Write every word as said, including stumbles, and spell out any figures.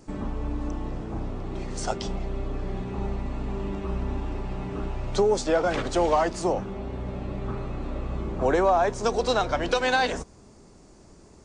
龍崎、どうして八神部長があいつを？俺はあいつのことなんか認めないです。